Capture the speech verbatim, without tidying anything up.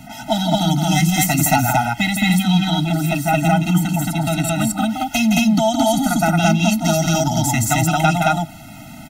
o una especializada, pero este método puede realizar gran quince por ciento de su descuento en todos los tratamientos de ortodoncia. Está ubicado